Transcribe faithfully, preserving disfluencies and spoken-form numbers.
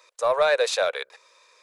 "It's all right," I shouted.